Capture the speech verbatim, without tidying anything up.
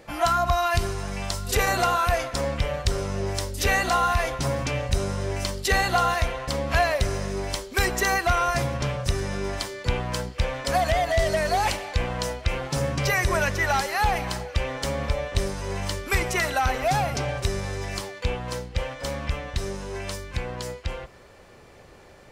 拿麦接来接来接来哎你接来来来来来来接过来接来哎你接来哎